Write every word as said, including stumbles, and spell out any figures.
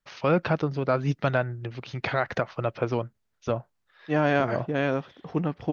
Erfolg hat und so, da sieht man dann den wirklichen Charakter von der Person. So, Ja, ja, genau. ja, ja, hundert Pro.